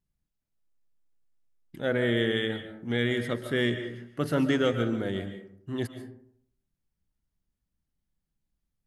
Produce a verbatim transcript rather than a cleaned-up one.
अरे, मेरी सबसे पसंदीदा फिल्म है ये। इस-